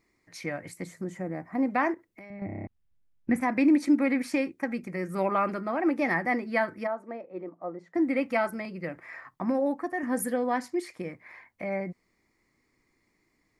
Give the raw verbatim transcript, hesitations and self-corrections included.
açıyor. İşte şunu şöyle. Hani ben e, mesela benim için böyle bir şey tabii ki de zorlandığımda var ama genelde hani ya- yazmaya elim alışkın. Direkt yazmaya gidiyorum. Ama o o kadar hazıra ulaşmış ki. e,